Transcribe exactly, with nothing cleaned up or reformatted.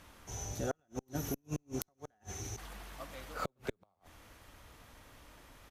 do đó là nuôi nó cũng không có đã, không từ bỏ.